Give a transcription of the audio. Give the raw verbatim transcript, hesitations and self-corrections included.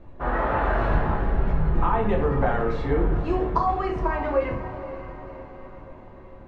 I never embarrass you. You always find a way to